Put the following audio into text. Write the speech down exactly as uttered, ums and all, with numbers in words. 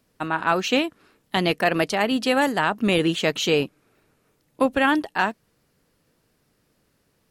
આવશે અને કર્મચારી જેવા લાભ મેળવી શકશે. ઉપરાંત આ